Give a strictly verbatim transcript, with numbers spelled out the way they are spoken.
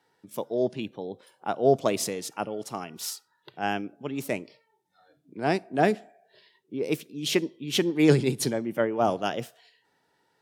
for all people, at all places, at all times. Um, what do you think? No? No? You, if you shouldn't, you shouldn't really need to know me very well. That if